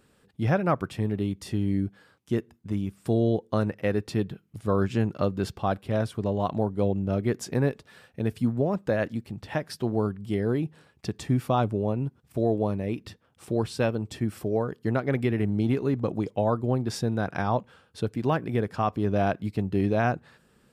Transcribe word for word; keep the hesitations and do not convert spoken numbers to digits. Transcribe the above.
You had an opportunity to get the full unedited version of this podcast with a lot more gold nuggets in it. And if you want that, you can text the word Gary to two five one, four one eight, four seven two four. You're not going to get it immediately, but we are going to send that out. So if you'd like to get a copy of that, you can do that.